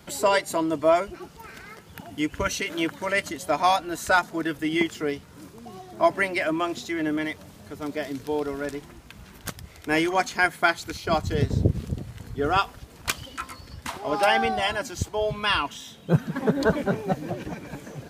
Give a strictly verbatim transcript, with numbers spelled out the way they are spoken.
Sights on the bow. You push it and you pull it. It's the heart and the sapwood of the yew tree. I'll bring it amongst you in a minute because I'm getting bored already. Now you watch how fast the shot is. You're up. I was aiming then as a small mouse.